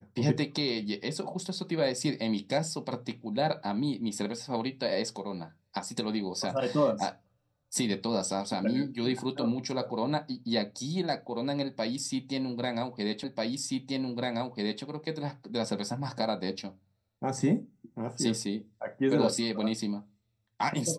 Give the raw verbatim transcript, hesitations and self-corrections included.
Fíjate que ye- eso, justo eso te iba a decir. En mi caso particular, a mí, mi cerveza favorita es Corona. Así te lo digo. O O sea, sea, de todas. ah, sí, de todas. ah, O sea, a mí yo disfruto mucho la Corona y, y aquí la Corona en el país sí tiene un gran auge. De hecho, el país sí tiene un gran auge. De hecho, creo que es de las, de las cervezas más caras, de hecho. Ah, sí. Ah, Sí, fíjate. sí. Aquí es de Pero las. sí, es buenísima. Ah, ¿en,